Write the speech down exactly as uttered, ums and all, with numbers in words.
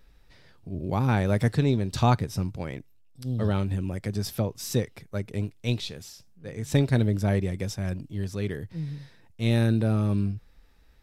why? Like I couldn't even talk at some point mm. around him. Like I just felt sick, like an- anxious. The same kind of anxiety I guess I had years later. Mm-hmm. And um,